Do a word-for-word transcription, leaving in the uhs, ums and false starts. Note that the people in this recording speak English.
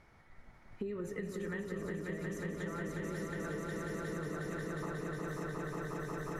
He was instrumental in